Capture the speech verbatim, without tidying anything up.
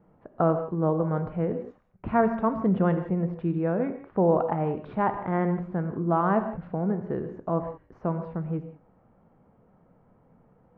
of Lola Montez. Karis Thompson joined us in the studio for a chat and some live performances of songs from his